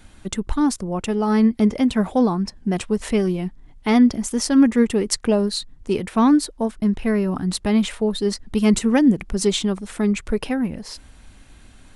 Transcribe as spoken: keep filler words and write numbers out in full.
to pass the waterline and enter Holland met with failure, and as the summer drew to its close, the advance of Imperial and Spanish forces began to render the position of the French precarious.